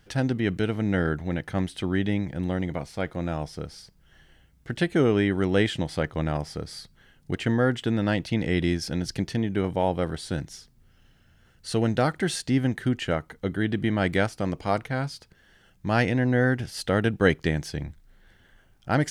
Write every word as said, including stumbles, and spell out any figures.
tend to be a bit of a nerd when it comes to reading and learning about psychoanalysis, particularly relational psychoanalysis, which emerged in the nineteen eighties and has continued to evolve ever since. So when Doctor Steven Kuchuk agreed to be my guest on the podcast, my inner nerd started breakdancing. I'm